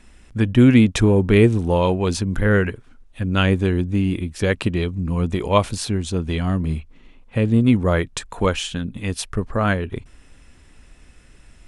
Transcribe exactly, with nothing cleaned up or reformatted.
The duty to obey the law was imperative, and neither the executive nor the officers of the army had any right to question its propriety.